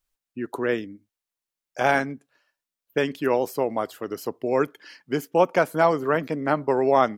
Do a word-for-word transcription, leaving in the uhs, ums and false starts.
Ukraine. And thank you all so much for the support. This podcast now is ranking number one